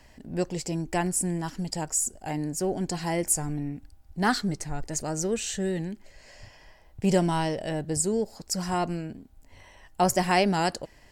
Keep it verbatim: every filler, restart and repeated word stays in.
wirklich den ganzen Nachmittags einen so unterhaltsamen Nachmittag. Das war so schön, wieder mal äh, Besuch zu haben aus der Heimat.